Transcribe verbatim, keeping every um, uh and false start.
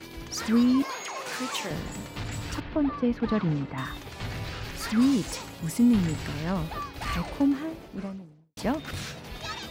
sweet creature. 첫 번째 소절입니다. sweet 무슨 의미일까요? 달콤한 이라는 의미죠.